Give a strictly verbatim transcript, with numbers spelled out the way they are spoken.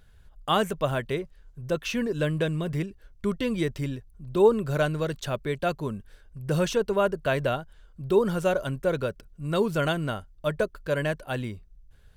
आज पहाटे दक्षिण लंडनमधील टुटिंग येथील दोन घरांवर छापे टाकून दहशतवाद कायदा दोन हजार अंतर्गत नऊ जणांना अटक करण्यात आली.